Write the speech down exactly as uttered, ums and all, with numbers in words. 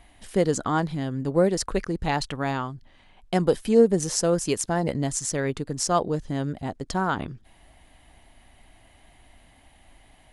fit is on him, the word is quickly passed around, and but few of his associates find it necessary to consult with him at the time.